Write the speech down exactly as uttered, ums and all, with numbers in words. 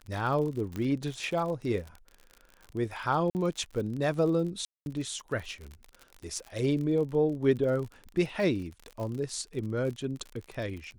Now the reader shall hear with how much benevolence and discretion this amiable widow behaved on this emergent occasion.